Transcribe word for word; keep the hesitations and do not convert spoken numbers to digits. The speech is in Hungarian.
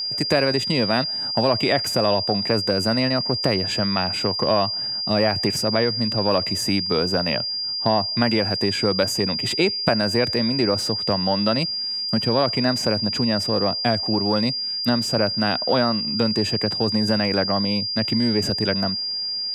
tervezés nyilván, ha valaki Excel alapon kezd el zenélni, akkor teljesen mások a, a játékszabályok, mint ha valaki szívből zenél. Ha megélhetésről beszélünk. És éppen ezért én mindig azt szoktam mondani, hogyha valaki nem szeretne csúnyán szólva elkurvulni, nem szeretne olyan döntéseket hozni zeneileg, ami neki művészetileg nem